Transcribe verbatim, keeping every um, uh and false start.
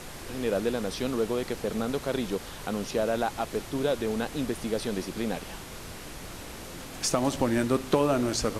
General de la Nación luego de que Fernando Carrillo anunciara la apertura de una investigación disciplinaria. Estamos poniendo toda nuestra